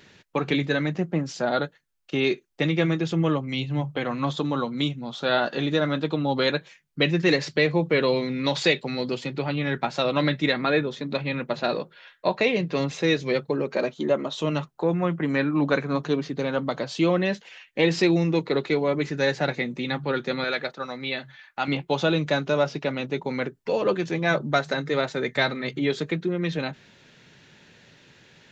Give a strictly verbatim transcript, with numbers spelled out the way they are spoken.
porque literalmente pensar que técnicamente somos los mismos, pero no somos los mismos. O sea, es literalmente como ver, verte del espejo, pero no sé, como doscientos años en el pasado. No, mentira, más de doscientos años en el pasado. Ok, entonces voy a colocar aquí el Amazonas como el primer lugar que tengo que visitar en las vacaciones. El segundo, creo que voy a visitar es Argentina por el tema de la gastronomía. A mi esposa le encanta básicamente comer todo lo que tenga bastante base de carne. Y yo sé que tú me mencionaste